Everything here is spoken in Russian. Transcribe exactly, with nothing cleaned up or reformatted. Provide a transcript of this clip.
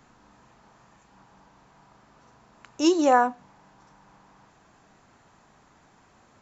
и я